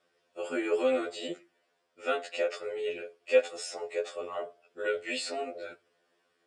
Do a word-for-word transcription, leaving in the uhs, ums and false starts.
Rue Renaudy, vingt-quatre mille quatre cent quatre-vingts Le Buisson deux.